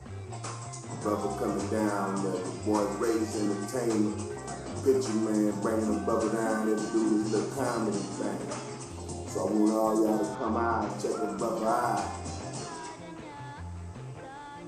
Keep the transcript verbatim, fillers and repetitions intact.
Brother coming down, the boy Race Entertainment, Picture Man, bringing the brother down there to do this little comedy thing. So I want all y'all to come out and check the brother out.